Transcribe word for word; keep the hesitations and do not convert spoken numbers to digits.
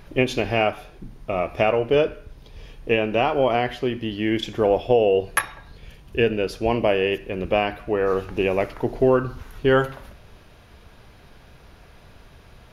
inch and a half uh, paddle bit, and that will actually be used to drill a hole in this one by eight in the back where the electrical cord here.